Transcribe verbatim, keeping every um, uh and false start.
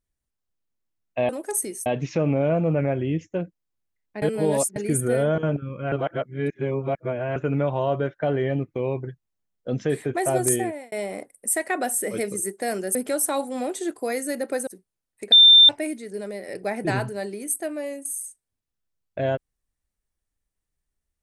Eu nunca assisto. Adicionando na minha lista. Ah, Eu não, vou essa lista. pesquisando, é, vai, ver, eu, vai, vai, essa no meu hobby é ficar lendo sobre. Eu não sei se você Mas sabe. você, você acaba se Pode falar. revisitando? Porque eu salvo um monte de coisa e depois eu fica perdido, na minha- guardado Sim. na lista, mas. É,